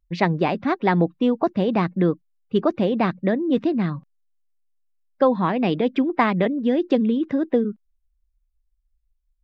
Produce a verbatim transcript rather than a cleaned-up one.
rằng giải thoát là mục tiêu có thể đạt được, thì có thể đạt đến như thế nào? Câu hỏi này đưa chúng ta đến với chân lý thứ tư.